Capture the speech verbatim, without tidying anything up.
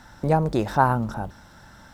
ย่ำกี่ข้างครับ